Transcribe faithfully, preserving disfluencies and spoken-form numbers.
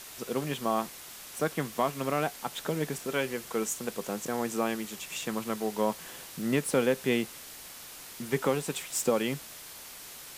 również ma całkiem ważną rolę, aczkolwiek jest to trochę wykorzystany potencjał moim zdaniem i rzeczywiście można było go nieco lepiej wykorzystać w historii.